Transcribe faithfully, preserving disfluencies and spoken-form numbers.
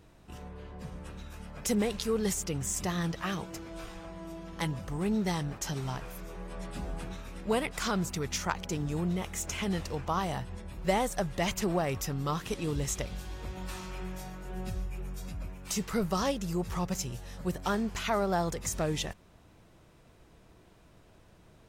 To make your listing stand out and bring them to life. When it comes to attracting your next tenant or buyer, there's a better way to market your listing. To provide your property with unparalleled exposure